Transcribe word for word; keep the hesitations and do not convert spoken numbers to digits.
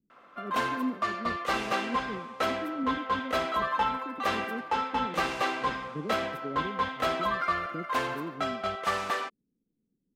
Давайте поговорим о том, как